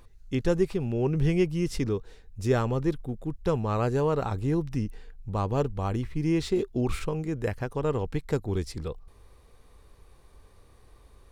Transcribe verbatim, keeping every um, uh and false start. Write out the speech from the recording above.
এটা দেখে মন ভেঙে গিয়েছিল যে আমাদের কুকুরটা মারা যাওয়ার আগে অবধি বাবার বাড়ি ফিরে এসে ওর সঙ্গে দেখা করার অপেক্ষা করেছিল।